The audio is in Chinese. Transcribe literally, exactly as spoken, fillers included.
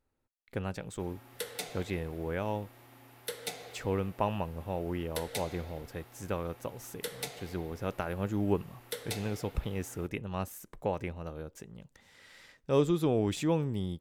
跟他讲说，小姐，我要求人帮忙的话，我也要挂电话，我才知道要找谁。就是我是要打电话去问嘛，而且那个时候半夜十二点，他妈死不挂电话，到底要怎样？然后说什么？我希望你